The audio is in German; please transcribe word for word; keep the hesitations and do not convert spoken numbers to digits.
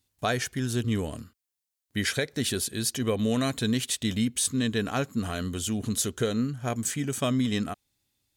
Beispiel Senioren. Wie schrecklich es ist, über Monate nicht die Liebsten in den Altenheimen besuchen zu können, haben viele Familien